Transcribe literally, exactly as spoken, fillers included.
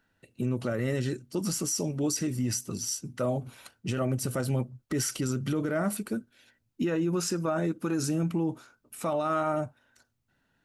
e Nuclear Energy, todas essas são boas revistas. Então, geralmente você faz uma pesquisa bibliográfica e aí você vai, por exemplo, falar.